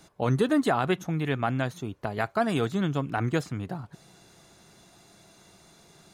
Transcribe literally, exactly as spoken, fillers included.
언제든지 아베 총리를 만날 수 있다. 약간의 여지는 좀 남겼습니다.